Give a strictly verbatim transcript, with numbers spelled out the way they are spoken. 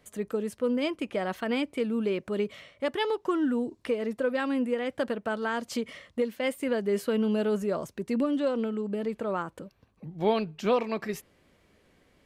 I nostri corrispondenti Chiara Fanetti e Lu Lepori, e apriamo con Lu, che ritroviamo in diretta per parlarci del festival e dei suoi numerosi ospiti. Buongiorno Lu, ben ritrovato. Buongiorno Cristina.